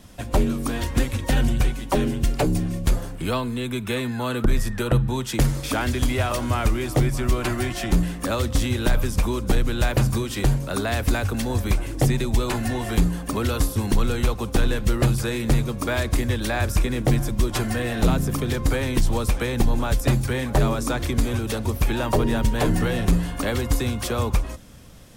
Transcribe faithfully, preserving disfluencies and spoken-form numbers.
Young nigga game money, bitch, do the Gucci. Chandelier on my wrist, bitch, Roddy Richie. L G, life is good, baby, life is Gucci. A life like a movie, see the way we're moving. Mulla soon, mulla yoko, tell it be rose. Nigga back in the lab, skinny bitch, a Gucci man. Lots of Philippines, was pain, mama take pain. Kawasaki Milu, then go feel am for their membrane. Everything choke.